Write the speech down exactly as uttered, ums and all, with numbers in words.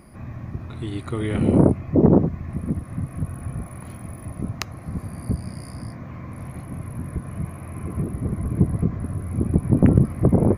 一个月。